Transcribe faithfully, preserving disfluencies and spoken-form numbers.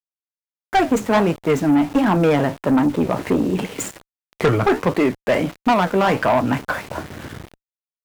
Kaikista välittyy semmoinen ihan mielettömän kiva fiilis. Kyllä. Huipputyyppejä. Me ollaan kyllä aika onnekkaita.